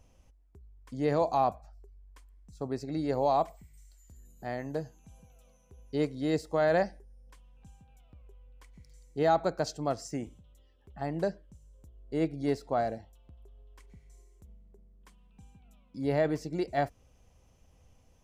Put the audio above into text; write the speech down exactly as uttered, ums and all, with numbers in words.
ये हो आप, सो बेसिकली ये हो आप, एंड एक ये स्क्वायर है, ये आपका कस्टमर सी, एंड एक ये स्क्वायर है, ये है बेसिकली एफ।